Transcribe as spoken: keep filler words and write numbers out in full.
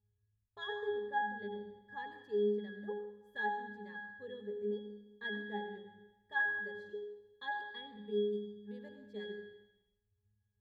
పాత రికార్డులను ఖాళీ చేయించడంలో సాధించిన పురోగతిని అధికారులు కార్యదర్శి ఐ అండ్ బికి వివరించారు.